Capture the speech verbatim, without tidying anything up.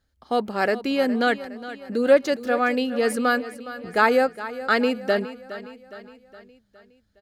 हो भारतीय नट, दूरचित्रवाणी यजमान, गायक आनी द